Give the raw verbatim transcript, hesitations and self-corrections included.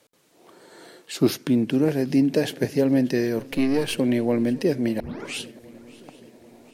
Sus pinturas de tinta, especialmente de orquídeas, son igualmente admirables.